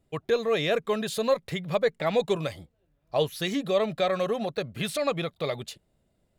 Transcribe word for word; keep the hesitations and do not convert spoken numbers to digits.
ହୋଟେଲର air conditioner ଠିକ୍ ଭାବେ କାମ କରୁନାହିଁ, ଆଉ ସେହି ଗରମ କାରଣରୁ ମୋତେ ଭୀଷଣ ବିରକ୍ତ ଲାଗୁଛି।